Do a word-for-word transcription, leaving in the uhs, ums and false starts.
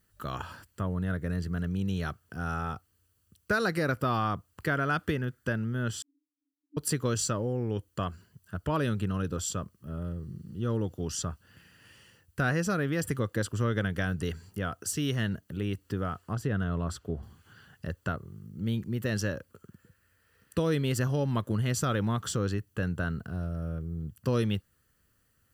Tauon jälkeen ensimmäinen mini ja ää, tällä kertaa käydään läpi nytten myös otsikoissa ollutta. Paljonkin oli tuossa joulukuussa tämä Hesarin viestikoekeskus oikeudenkäynti ja siihen liittyvä asianajolasku, että mi- miten se toimii se homma, kun Hesari maksoi sitten tämän ää, toimittajan